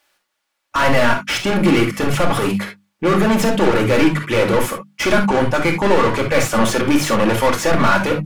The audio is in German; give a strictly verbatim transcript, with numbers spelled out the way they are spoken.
einer stillgelegten Fabrik. L'organizzatore Garrick Pledov ci racconta che coloro che prestano servizio nelle forze armate